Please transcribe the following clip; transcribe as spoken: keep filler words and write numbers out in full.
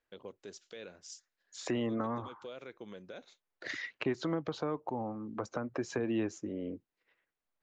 Mejor te esperas. Sí, ¿Algo que tú no. me puedas recomendar? Que esto me ha pasado con bastantes series y